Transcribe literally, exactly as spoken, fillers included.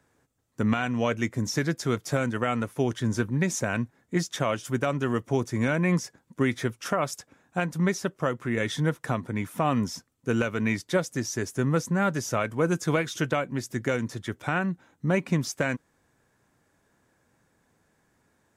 The man widely considered to have turned around the fortunes of Nissan is charged with underreporting earnings, breach of trust and misappropriation of company funds. The Lebanese justice system must now decide whether to extradite Mister Ghosn to Japan, make him stand